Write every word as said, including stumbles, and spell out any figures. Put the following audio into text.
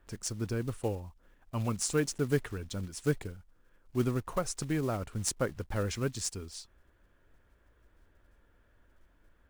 of the day before, and went straight to the vicarage and its vicar, with a request to be allowed to inspect the parish registers.